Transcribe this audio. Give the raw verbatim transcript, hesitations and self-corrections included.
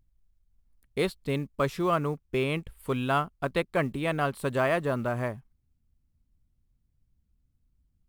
ਇਸ ਦਿਨ ਪਸ਼ੂਆਂ ਨੂੰ ਪੇਂਟ, ਫੁੱਲਾਂ ਅਤੇ ਘੰਟੀਆਂ ਨਾਲ ਸਜਾਇਆ ਜਾਂਦਾ ਹੈ।